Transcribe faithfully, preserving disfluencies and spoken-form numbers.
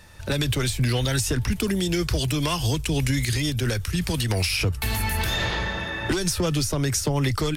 La météo à la suite du journal, ciel plutôt lumineux pour demain, retour du gris et de la pluie pour dimanche. Le N S O A de Saint-Mexan, l'école